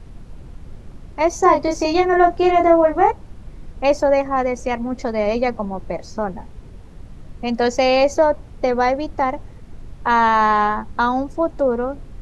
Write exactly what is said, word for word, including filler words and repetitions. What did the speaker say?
Exacto, y si ella no lo quiere devolver, eso deja de desear mucho de ella como persona. Entonces eso te va a evitar a, a un futuro